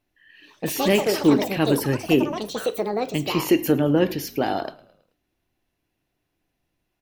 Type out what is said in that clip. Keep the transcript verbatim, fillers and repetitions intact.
A snake's hood covers her head, and she sits on a lotus flower.